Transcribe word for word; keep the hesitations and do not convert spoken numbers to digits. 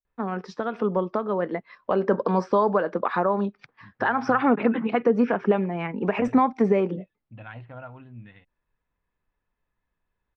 والّا تشتغل في البلطجة والّا والّا تبقى نصّاب والّا تبقى حرامي، ده فأنا بصراحة ما باحبش الحتّة دي في أفلامنا يعني، باحس إن هو ابتذال. ده أنا عايز كمان أقول إن